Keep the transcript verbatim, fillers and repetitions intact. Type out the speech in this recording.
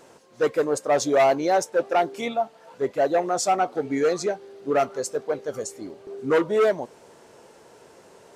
de que nuestra ciudadanía esté tranquila, de que haya una sana convivencia durante este puente festivo. No olvidemos,